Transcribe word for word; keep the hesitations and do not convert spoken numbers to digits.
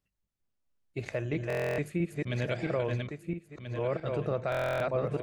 يخليك تختفي من الإحراج، تختفي من الإحراج، تضغط على